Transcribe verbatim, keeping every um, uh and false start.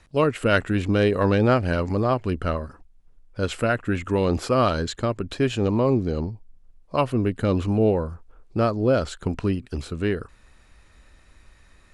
Large factories may or may not have monopoly power. As factories grow in size, competition among them often becomes more, not less, complete and severe.